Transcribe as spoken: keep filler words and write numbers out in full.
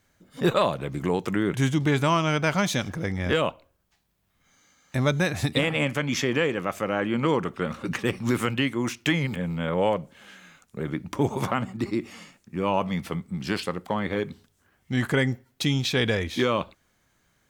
Ja, dat heb ik later duur. Dus toen best daar daar gaan centen krijgen? Ja. En wat net? Ja. En een van die cd's, dat was van Radio Noord. Dan kregen we van Dick Oestien. En uh, oh, daar heb ik een paar van. Die, ja, mijn, mijn zuster heb ik gegeven. Nu kreeg ik tien cd's? Ja.